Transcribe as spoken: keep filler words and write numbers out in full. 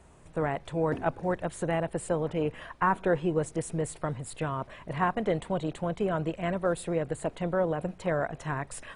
threat toward a Port of Savannah facility after he was dismissed from his job. It happened in twenty twenty on the anniversary of the September eleventh terror attacks.